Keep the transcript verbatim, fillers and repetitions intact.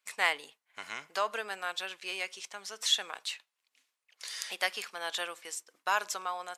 knęli. Mhm. Dobry menadżer wie, jak ich tam zatrzymać. I takich menadżerów jest bardzo mało na